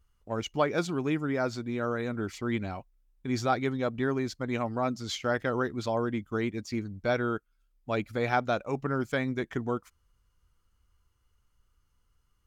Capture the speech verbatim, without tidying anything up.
Or his play as a reliever, he has an E R A under three now, and he's not giving up nearly as many home runs. His strikeout rate was already great. It's even better. Like, they have that opener thing that could work.